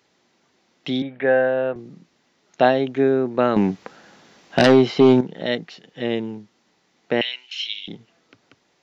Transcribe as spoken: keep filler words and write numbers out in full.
Tigerbalm Hygin X and Pansy